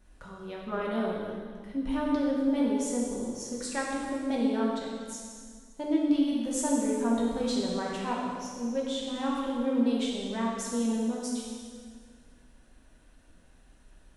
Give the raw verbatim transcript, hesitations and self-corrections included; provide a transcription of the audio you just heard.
Calling of mine own, compounded of many symbols, extracted from many objects, and indeed the sundry contemplation of my travels, in which my often rumination wraps me in a most